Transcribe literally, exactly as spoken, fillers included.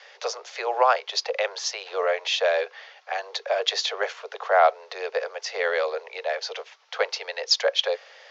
It doesn't feel right just to M C your own show and uh, just to riff with the crowd and do a bit of material and, you know, sort of twenty minutes stretched over.